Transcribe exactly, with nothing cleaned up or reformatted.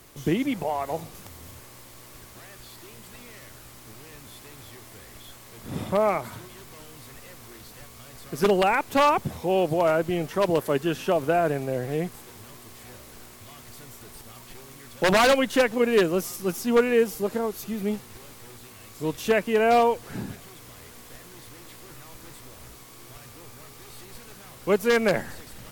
Baby bottle. Huh. Is it a laptop? Oh boy, I'd be in trouble if I just shoved that in there, hey? Well, why don't we check what it is? Let's let's see what it is. Look out, excuse me. We'll check it out. What's in there?